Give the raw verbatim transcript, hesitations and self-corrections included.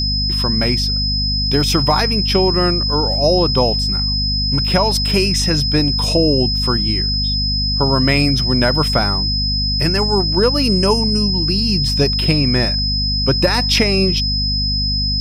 from Mesa. Their surviving children are all adults now. Mikkel's case has been cold for years. Her remains were never found, and there were really no new leads that came in. But that changed